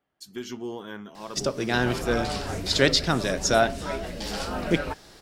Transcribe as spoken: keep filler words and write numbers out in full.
Visual and audible. Stop the game if the stretch comes out. So we